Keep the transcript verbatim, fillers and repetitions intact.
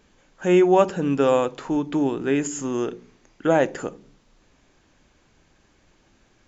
黑沃特的都督雷斯瑞特